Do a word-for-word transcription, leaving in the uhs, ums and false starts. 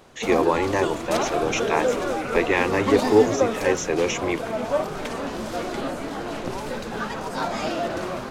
خیابانی نگفتن صداش قطع، وگرنه یه بغضی ته صداش میبود.